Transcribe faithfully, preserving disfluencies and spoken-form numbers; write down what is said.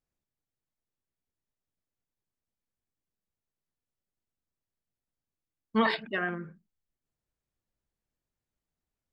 Ouais, carrément.